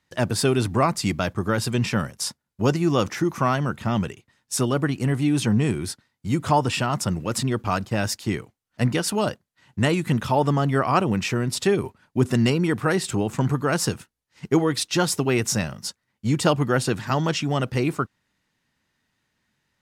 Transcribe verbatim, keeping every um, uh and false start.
Episode is brought to you by Progressive Insurance. Whether you love true crime or comedy, celebrity interviews or news, you call the shots on what's in your podcast queue. And guess what? Now you can call them on your auto insurance too with the Name Your Price tool from Progressive. It works just the way it sounds. You tell Progressive how much you want to pay for.